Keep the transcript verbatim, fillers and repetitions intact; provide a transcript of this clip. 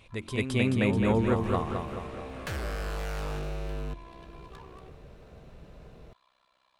The king, the king made no reply.